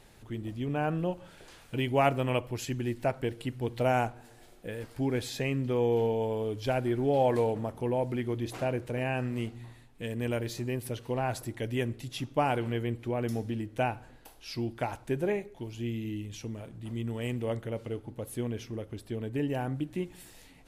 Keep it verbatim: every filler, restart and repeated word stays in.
quindi di un anno, riguardano la possibilità per chi potrà, eh, pur essendo già di ruolo ma con l'obbligo di stare tre anni eh, nella residenza scolastica, di anticipare un'eventuale mobilità su cattedre, così insomma diminuendo anche la preoccupazione sulla questione degli ambiti.